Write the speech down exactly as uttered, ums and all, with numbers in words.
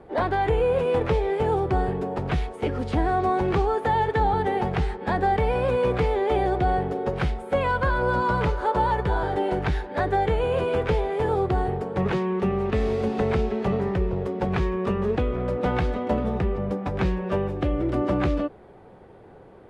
نداری دلی و بر سیخ و چمن گذر داره نداری دلی و بر سیاه والام خبر داره نداری دلی و بر